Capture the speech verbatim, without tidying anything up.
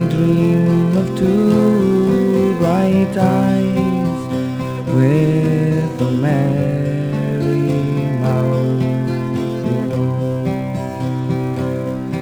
Dream of two bright eyes with a merry mouth.